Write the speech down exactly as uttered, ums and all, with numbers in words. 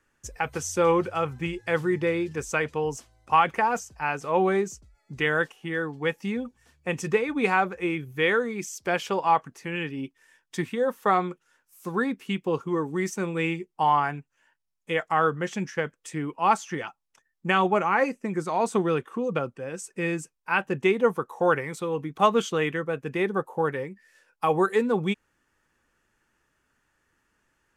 episode of the Everyday Disciples podcast. As always, Derek here with you. And today we have a very special opportunity to hear from three people who were recently on a, our mission trip to Austria. Now, what I think is also really cool about this is at the date of recording, so it'll be published later, but at the date of recording, uh, we're in the week